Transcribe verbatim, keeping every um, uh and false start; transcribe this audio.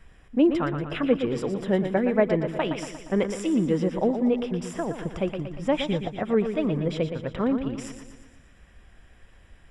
Meantime, the cabbages all turned very red in the face, and it seemed as if old Nick himself had taken possession of everything in the shape of a timepiece.